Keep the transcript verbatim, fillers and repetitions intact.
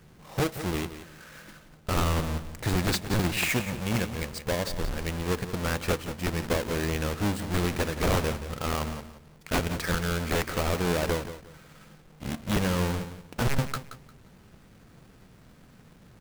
hopefully, because um, we just really shouldn't need him against Boston. I mean, you look at the matchups with Jimmy Butler, you know, who's really going to guard him? Um, Evan Turner and Jay Crowder, I don't, you, you know, I mean,